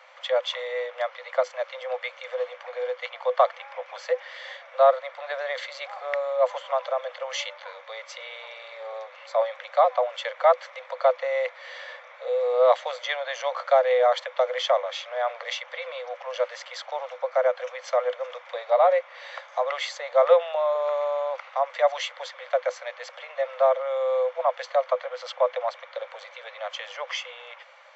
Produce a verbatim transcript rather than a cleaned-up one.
ceea ce ne-a împiedicat să ne atingem obiectivele din punct de vedere tehnico-tactic propuse, dar din punct de vedere fizic a fost un antrenament reușit. Băieții s-au implicat, au încercat, din păcate a fost genul de joc care a așteptat greșeala și noi am greșit primii, Cluj a deschis scorul, după care a trebuit să alergăm după egalare, am reușit să egalăm, am fi avut și posibilitatea să ne desprindem, dar una peste alta trebuie să scoatem aspectele pozitive din acest joc și